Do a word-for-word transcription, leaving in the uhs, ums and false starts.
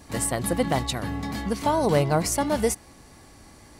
the sense of adventure. The following are some of the